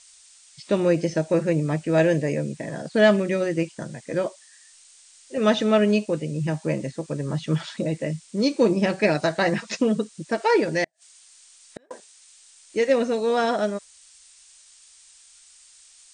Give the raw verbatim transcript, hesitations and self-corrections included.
人もいてさ、こういう風に薪割るんだよ、みたいな。それは無料でできたんだけど。で、マシュマロにこでにひゃくえんで、そこでマシュマロ焼いたり。にこにひゃくえんは高いなと思って。高いよね。いや、でもそこは、あの、